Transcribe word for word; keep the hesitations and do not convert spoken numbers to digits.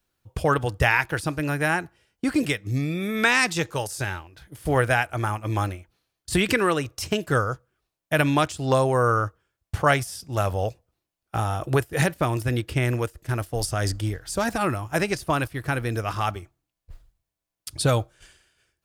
portable D A C or something like that, you can get magical sound for that amount of money. So you can really tinker at a much lower price level uh, with headphones than you can with kind of full-size gear. So I, I don't know. I think it's fun if you're kind of into the hobby. So